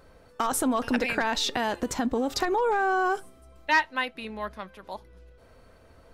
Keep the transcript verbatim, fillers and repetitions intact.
Awesome, welcome I to mean, Crash at the Temple of Timora! That might be more comfortable.